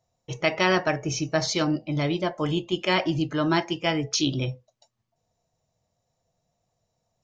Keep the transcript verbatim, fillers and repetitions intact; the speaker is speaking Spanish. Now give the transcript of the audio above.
Destacada participación en la vida política y diplomática de Chile.